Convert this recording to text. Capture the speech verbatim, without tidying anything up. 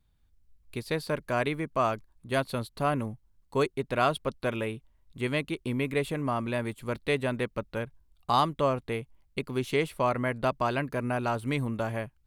ਕਿਸੇ ਸਰਕਾਰੀ ਵਿਭਾਗ ਜਾਂ ਸੰਸਥਾ ਨੂੰ ਕੋਈ ਇਤਰਾਜ਼ ਪੱਤਰ ਲਈ, ਜਿਵੇਂ ਕਿ ਇਮੀਗ੍ਰੇਸ਼ਨ ਮਾਮਲਿਆਂ ਵਿੱਚ ਵਰਤੇ ਜਾਂਦੇ ਪੱਤਰ, ਆਮ ਤੌਰ 'ਤੇ ਇੱਕ ਵਿਸ਼ੇਸ਼ ਫਾਰਮੈਟ ਦਾ ਪਾਲਣ ਕਰਨਾ ਲਾਜ਼ਮੀ ਹੁੰਦਾ ਹੈ।